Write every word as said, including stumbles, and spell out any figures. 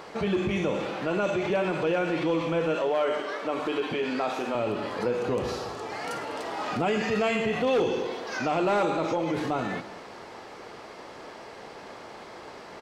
Pilipino na nabigyan ng Bayani Gold Medal Award ng Philippine National Red Cross. nineteen ninety-two, nahalal na congressman.